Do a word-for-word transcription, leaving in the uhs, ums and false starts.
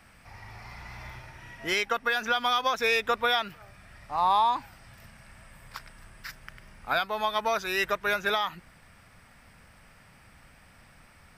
Iikot po yan sila mga boss, iikot po yan. Oh. Ayan po mga boss, iikot po yan sila.